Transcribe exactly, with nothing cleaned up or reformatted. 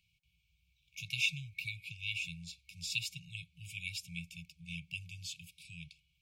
Traditional calculations consistently overestimated the abundance of code.